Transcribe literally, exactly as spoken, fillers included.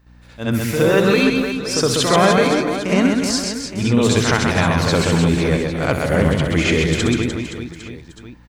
And thirdly, subscribing, and you can also track it down on social media. I'd very much appreciate a tweet.